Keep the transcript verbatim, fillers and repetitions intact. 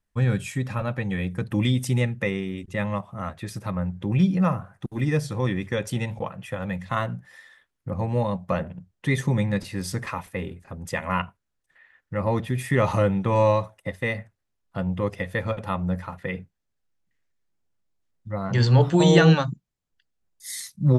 我有去他那边有一个独立纪念碑，这样咯啊，就是他们独立啦，独立的时候有一个纪念馆，去那边看。然后墨尔本最出名的其实是咖啡，他们讲啦，然后就去了很多 cafe，很多 cafe 喝他们的咖啡，然有什么不一样后吗？